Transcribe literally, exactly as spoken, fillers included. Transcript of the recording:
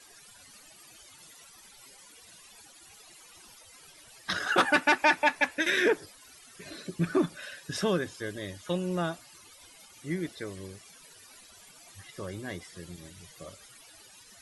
そうですよね。そんな悠長の人はいないですよね。やっぱ